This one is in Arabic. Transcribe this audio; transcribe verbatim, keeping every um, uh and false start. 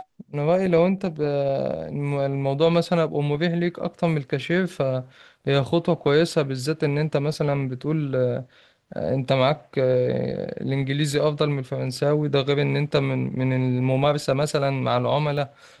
انا رأيي لو انت ب... الم- الموضوع مثلا يبقى مريح ليك اكتر من الكاشير، فهي خطوة كويسة، بالذات ان انت مثلا بتقول آه، انت معاك آه، الانجليزي افضل من الفرنساوي، ده غير ان انت من من الممارسة مثلا مع العملاء.